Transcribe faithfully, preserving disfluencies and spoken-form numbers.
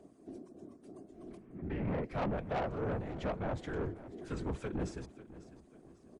Being a combat diver and a jump master, physical fitness is